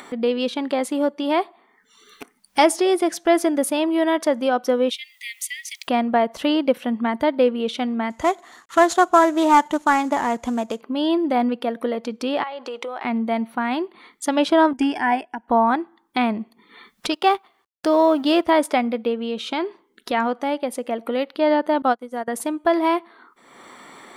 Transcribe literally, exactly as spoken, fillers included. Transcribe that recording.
Deviation कैसी होती है? S D is expressed in the same units as the observation themselves. It can by three different method, deviation method. First of all, we have to find the arithmetic mean, then we calculate D I, D two and then find summation of D I upon N. ठीक है, तो ये था standard deviation क्या होता है, कैसे calculate किया जाता है, बहुत ही ज़्यादा सिंपल है।